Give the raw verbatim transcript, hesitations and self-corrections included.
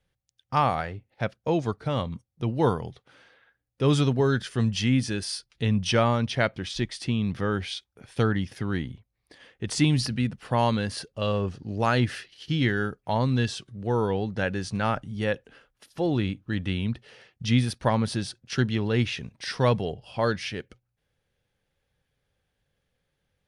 I have overcome the world. Those are the words from Jesus in John chapter sixteen, verse thirty-three. It seems to be the promise of life here on this world that is not yet fully redeemed. Jesus promises tribulation, trouble, hardship.